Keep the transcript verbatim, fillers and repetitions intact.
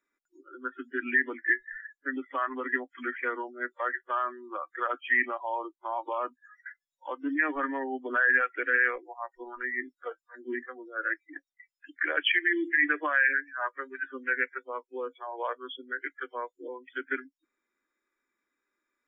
Message Delhi बल्कि हिंदुस्तान भर के मुख्तलिफ शहरों में, पाकिस्तान, कराची, लाहौर, इस्लामाबाद और दुनिया भर में वो बुलाए जाते रहे और वहाँ पर उन्होंने ये तंगुई का मुजाहरा किया। तो कराची भी वो कई दफा आए हैं, यहाँ पे मुझे सुनने का इत्तेफाक हुआ, इस्लामाबाद में सुनने का इत्तेफाक हुआ उनसे। फिर